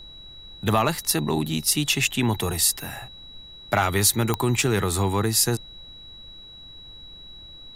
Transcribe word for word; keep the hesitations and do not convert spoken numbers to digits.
Dva lehce bloudící čeští motoristé. Právě jsme dokončili rozhovory se